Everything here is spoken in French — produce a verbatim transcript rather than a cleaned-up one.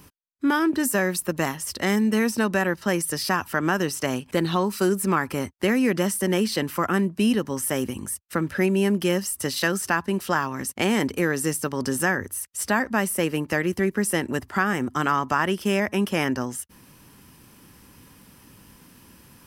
Mom deserves the best, and there's no better place to shop for Mother's Day than Whole Foods Market. They're your destination for unbeatable savings, from premium gifts to show-stopping flowers and irresistible desserts. Start by saving thirty-three percent with Prime on all body care and candles.